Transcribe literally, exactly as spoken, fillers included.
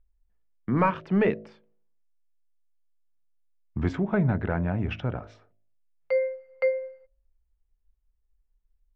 Macht mit. Wysłuchaj nagrania jeszcze raz.